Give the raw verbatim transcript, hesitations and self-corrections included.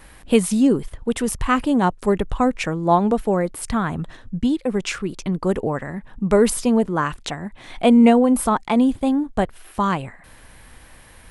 His youth, which was packing up for departure long before its time, beat a retreat in good order, bursting with laughter, and no one saw anything but fire.